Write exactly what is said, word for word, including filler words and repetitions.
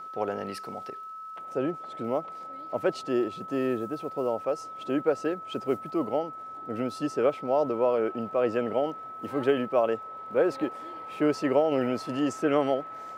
pour l'analyse commentée. Salut, excuse-moi. Oui. En fait, j'étais j'étais sur trois D en face, je t'ai vu passer, je t'ai trouvé plutôt grande, donc je me suis dit c'est vachement rare de voir une Parisienne grande, il faut que j'aille lui parler. Bah, parce que je suis aussi grand, donc je me suis dit c'est le moment.